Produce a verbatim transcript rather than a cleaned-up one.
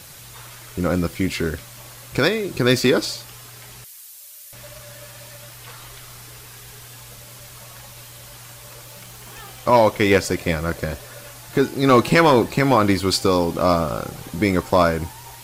you know, in the future. Can they, can they see us? Oh, okay, yes they can, okay. Because, you know, camo, camo undies was still uh, being applied.